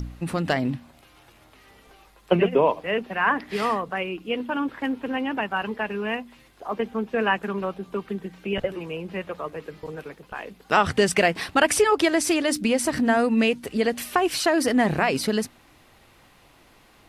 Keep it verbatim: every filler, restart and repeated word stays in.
Fontein. Inderdaad. Dis reg, ja, by een van ons gunstelinge by Warm Karoo, is altyd van so lekker om daar te stop en te speel, en die mense het ook altyd 'n wonderlike tyd. Ag, dis great. Maar ek sien ook julle sê julle is besig nou met, julle het vyf shows in 'n ry, so julle is